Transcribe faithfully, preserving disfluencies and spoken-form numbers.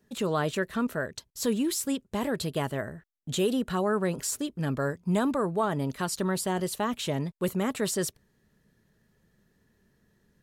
Visualize your comfort so you sleep better together. J D Power ranks Sleep Number number one in customer satisfaction with mattresses